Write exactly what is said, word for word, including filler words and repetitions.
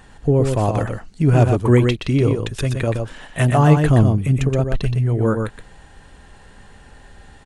Poor Father, you have a great deal to think of, and I come interrupting your work.